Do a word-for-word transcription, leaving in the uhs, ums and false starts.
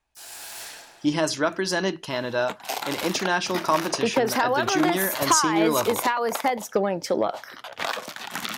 He has represented Canada in international competitions at the junior and senior level. Because however this ties is how his head's going to look.